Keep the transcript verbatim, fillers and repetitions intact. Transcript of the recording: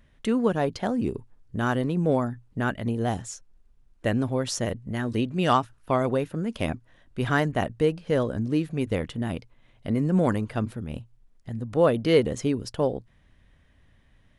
Do what I tell you, not any more, not any less." Then the horse said, "Now lead me off, far away from the camp, behind that big hill, and leave me there tonight, and in the morning come for me." And the boy did as he was told.